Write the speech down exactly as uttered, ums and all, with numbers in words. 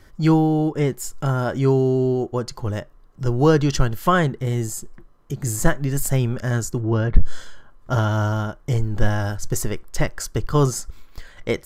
your it's uh your what do you call it the word you're trying to find is exactly the same as the word uh in the specific text, because it's